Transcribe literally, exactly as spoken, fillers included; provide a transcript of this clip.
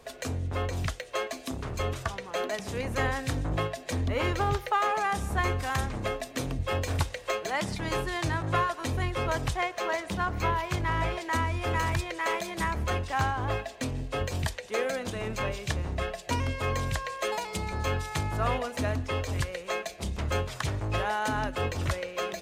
Come on, let's reason, even for a second. Let's reason about the things that take place so far in, in, in, in, in Africa during the invasion. Someone's got to pay. God will pray.